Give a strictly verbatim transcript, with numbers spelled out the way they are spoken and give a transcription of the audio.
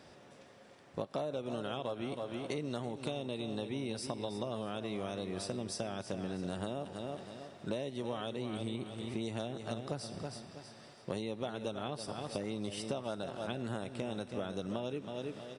وقال ابن العربي إنه كان للنبي صلى الله عليه وعلى وسلم ساعة من النهار لا يجب عليه فيها القسم، وهي بعد العصر، فإن اشتغل عنها كانت بعد المغرب